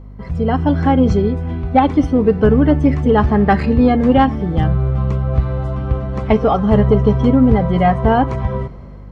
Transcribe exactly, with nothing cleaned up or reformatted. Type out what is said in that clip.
الاختلاف الخارجي يعكس بالضرورة اختلافا داخليا وراثيا، حيث أظهرت الكثير من الدراسات